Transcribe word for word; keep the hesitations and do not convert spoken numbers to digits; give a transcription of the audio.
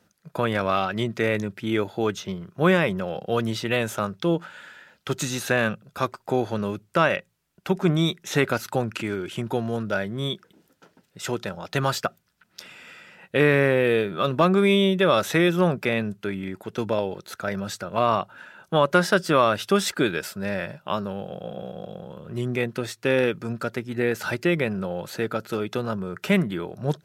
今夜は認定 エヌピーオー 法人もやいの大西蓮さんと都知事選各候補の訴え、特に生活困窮貧困問題に焦点を当てました。えー、あの番組では生存権という言葉を使いましたが、まあ、私たちは等しくですね、あの人間として文化的で最低限の生活を営む権利を持っ